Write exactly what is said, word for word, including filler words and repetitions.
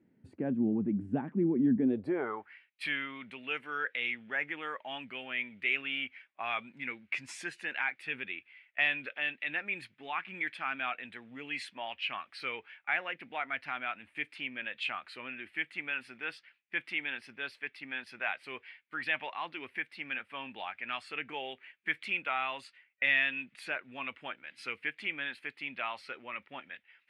schedule with exactly what you're going to do to deliver a regular, ongoing, daily, um, you know, consistent activity. And, and, and that means blocking your time out into really small chunks. So I like to block my time out in fifteen minute chunks. So I'm going to do fifteen minutes of this, fifteen minutes of this, fifteen minutes of that. So for example, I'll do a fifteen minute phone block and I'll set a goal, fifteen dials, and set one appointment. So fifteen minutes, fifteen dials, set one appointment.